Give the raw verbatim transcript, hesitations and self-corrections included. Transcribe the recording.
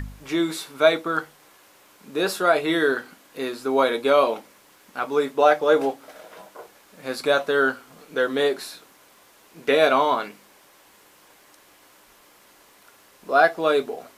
juice, vapor. This right here is the way to go. I believe Black Label has got their their mix dead on. Black Label.